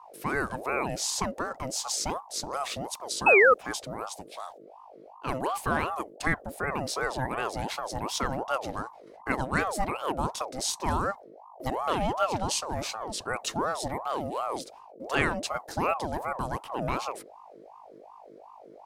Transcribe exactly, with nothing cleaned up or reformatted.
Via a very simple and succinct solution specific for customers that and we find that top-performing sales organizations that are selling digital are the ones that are able to distill the many digital solutions or tools that are being used down to a clear deliverable that can be measured.